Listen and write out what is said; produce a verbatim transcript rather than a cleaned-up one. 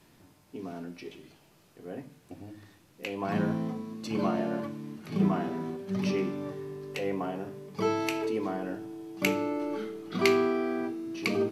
E minor, G. You ready? Mm-hmm. A minor, D minor, E minor, G. A minor, D minor,